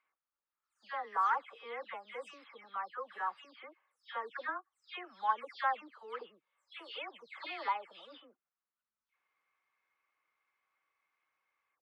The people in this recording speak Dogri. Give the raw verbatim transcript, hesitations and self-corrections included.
द लास्ट एयरबेंडर की सिनेमाटोग्राफी च कल्पना ते मौलिकता की थोड़ ही ते ये दिखने लायक नहीं थी।